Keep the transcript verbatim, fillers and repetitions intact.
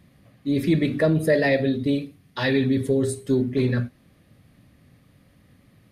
If he becomes a liability, I will be forced to clean up.